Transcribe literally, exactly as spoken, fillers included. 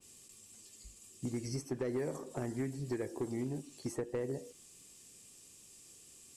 Il existe d'ailleurs un lieu-dit de la commune qui s'appelle '.